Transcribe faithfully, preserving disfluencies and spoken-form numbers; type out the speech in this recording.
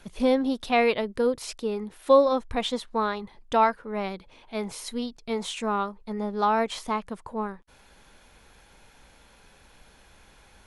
With him he carried a goat skin full of precious wine, dark red, and sweet and strong, and a large sack of corn.